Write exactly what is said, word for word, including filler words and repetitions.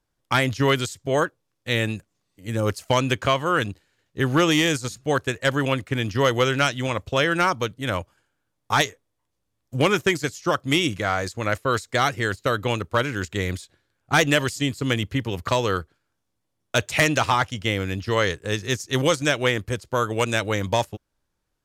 I enjoy the sport, and, you know, it's fun to cover, and it really is a sport that everyone can enjoy, whether or not you want to play or not. But, you know, I one of the things that struck me, guys, when I first got here and started going to Predators games, I'd never seen so many people of color attend a hockey game and enjoy it. It's, it wasn't that way in Pittsburgh. It wasn't that way in Buffalo.